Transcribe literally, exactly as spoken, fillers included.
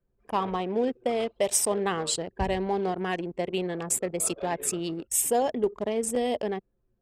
ca mai multe personaje care în mod normal intervin în astfel de situații să lucreze în